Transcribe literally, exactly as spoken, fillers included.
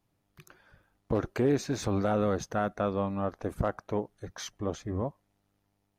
¿Por qué ese soldado está atado a un artefacto explosivo?